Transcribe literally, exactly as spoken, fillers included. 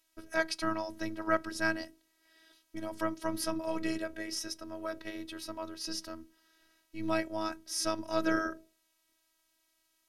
external thing to represent it, you know, from, from some O data-based system, a web page or some other system. You might want some other